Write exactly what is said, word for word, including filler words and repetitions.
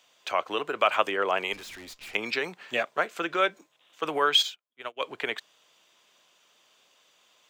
talk a little bit about how the airline industry is changing, yeah. right? For the good, for the worse, you know, what we can expect.